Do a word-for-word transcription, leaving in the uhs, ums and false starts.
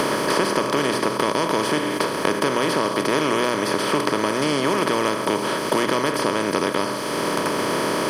Sestap tunnistab ka Ago Sütt, et tema isa pidi ellujäämiseks suhtlema nii julgeoleku kui ka metsavendadega.